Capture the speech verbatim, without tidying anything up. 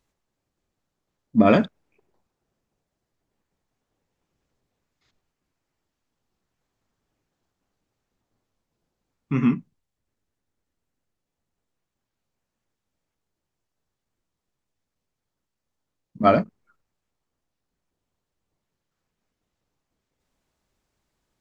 ¿Vale? Ujú. ¿Vale?